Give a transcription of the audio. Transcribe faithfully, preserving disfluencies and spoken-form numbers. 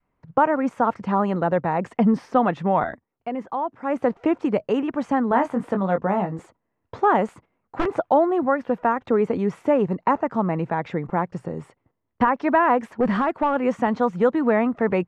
buttery soft Italian leather bags, and so much more. And is all priced at fifty to eighty percent less than similar brands. Plus, Quince only works with factories that use safe and ethical manufacturing practices. Pack your bags with high-quality essentials you'll be wearing for vacation.